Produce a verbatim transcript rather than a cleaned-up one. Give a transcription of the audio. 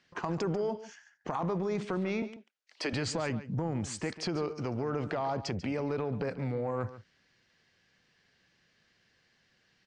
comfortable, probably for me, to just like, boom, stick to the, the Word of God, to be a little bit more